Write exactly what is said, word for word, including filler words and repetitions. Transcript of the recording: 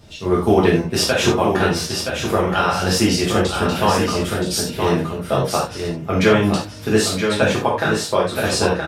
We're recording this special podcast, this special from uh, Anesthesia twenty twenty-five conference in Belfast. I'm joined for this special podcast by Professor